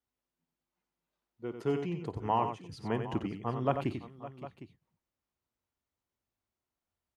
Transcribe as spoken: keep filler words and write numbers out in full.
The thirteenth of March is meant to be unlucky.